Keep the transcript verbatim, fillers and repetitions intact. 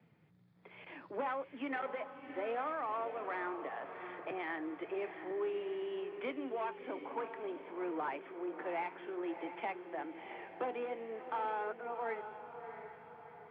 Well, you know, they, they are all around us, and if we didn't walk so quickly through life, we could actually detect them. But in, uh, or